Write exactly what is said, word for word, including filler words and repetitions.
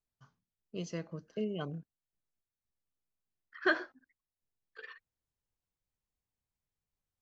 이제 곧 일 년.